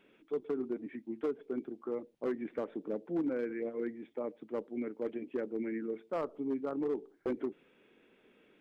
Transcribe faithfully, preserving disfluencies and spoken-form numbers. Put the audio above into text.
tot felul de dificultăți pentru că au existat suprapuneri, au existat suprapuneri cu Agenția Domeniilor Statului, dar mă rog, pentru